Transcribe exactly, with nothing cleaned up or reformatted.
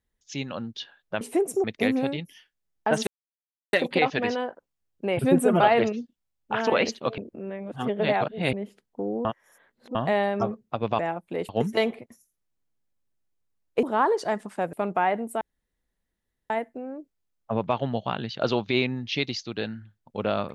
ziehen und damit mit Geld mhm. verdienen. Also das wäre okay für dich. Meine... Nee, ich finde es in beiden. Ach so, echt? Okay. Negotiere ja, okay. hey. nicht gut. Ja. Ähm, aber, aber warum? Ich denke, moralisch einfach von beiden Seiten. Aber warum moralisch? Also wen schädigst du denn? Oder